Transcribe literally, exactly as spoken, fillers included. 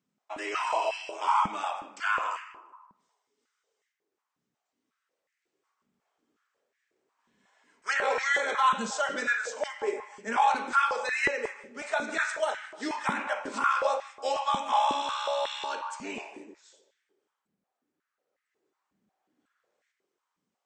The whole arm of God. We're not worried about the serpent and the scorpion and all the powers of the enemy. Because guess what? You got the power over all demons.